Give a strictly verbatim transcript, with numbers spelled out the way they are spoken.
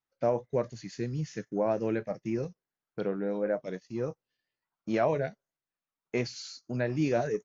octavos, cuartos y semis se jugaba doble partido, pero luego era parecido. Y ahora es una liga de